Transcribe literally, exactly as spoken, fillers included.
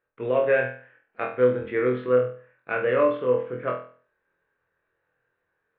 blogger at Building Jerusalem, and I also forgot